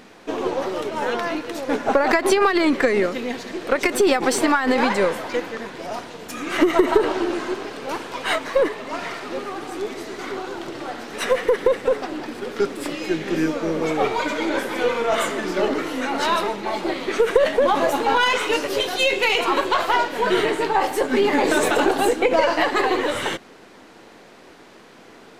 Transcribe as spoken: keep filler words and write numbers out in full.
Прокати маленько ее. Прокати, я поснимаю на видео. Мама, снимай, что-то хихикает. Называется «Приехали с Турции».